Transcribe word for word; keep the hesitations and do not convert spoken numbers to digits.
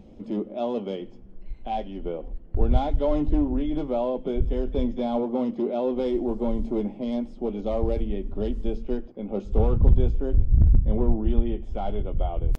To elevate Aggieville. We're not going to redevelop it, tear things down. We're going to elevate, we're going to enhance what is already a great district and historical district, and we're really excited about it.